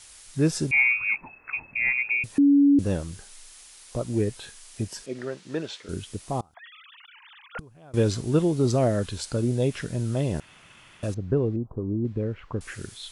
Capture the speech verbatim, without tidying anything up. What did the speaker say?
This is them, but which its ignorant ministers defy, who have as little desire to study nature and man as ability to read their scriptures.